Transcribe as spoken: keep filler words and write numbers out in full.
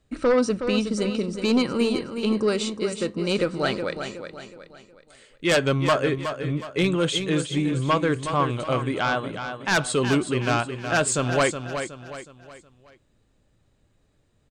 Photos of beaches and conveniently English is the native language. Yeah, the mo- uh, English is the mother tongue of the island. Absolutely not. That's some white...